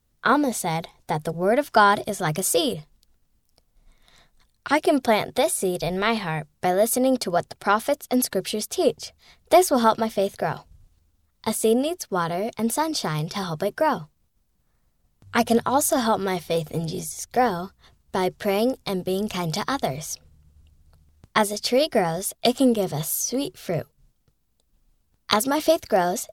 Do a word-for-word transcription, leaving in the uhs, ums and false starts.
Alma said that the Word of God is like a seed. I can plant this seed in my heart by listening to what the prophets and scriptures teach. This will help my faith grow. A seed needs water and sunshine to help it grow. I can also help my faith in Jesus grow by praying and being kind to others. As a tree grows, it can give us sweet fruit. As my faith grows,